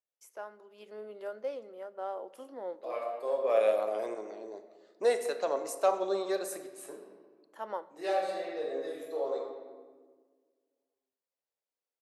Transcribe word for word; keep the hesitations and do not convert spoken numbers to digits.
İstanbul yirmi milyon değil mi ya? Daha otuz mu oldu? Arttı o bayağı, aynen aynen. Neyse tamam, İstanbul'un yarısı gitsin. Tamam. Diğer şehirlerin de yüzde onu